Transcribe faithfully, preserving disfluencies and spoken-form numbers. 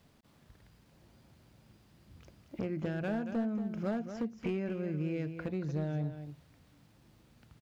эльдорадо двадцать первый век, Рязань.